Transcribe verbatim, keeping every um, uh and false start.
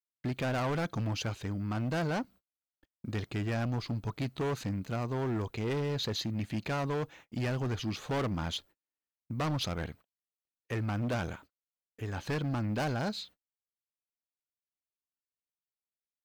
explicar ahora cómo se hace un mandala, del que ya hemos un poquito centrado lo que es, el significado y algo de sus formas. Vamos a ver. El mandala. El hacer mandalas